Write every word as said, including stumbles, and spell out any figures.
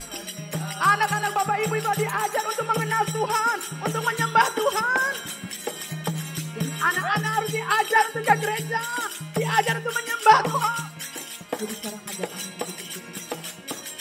Anak-anak Bapak Ibu itu diajar untuk mengenal Tuhan, untuk menyembah Tuhan. Anak-anak harus diajar untuk ke gereja, diajar untuk menyembah Tuhan. Jadi sekarang ada